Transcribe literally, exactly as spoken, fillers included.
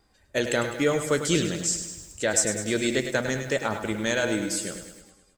El campeón fue Quilmes, que ascendió directamente a Primera División.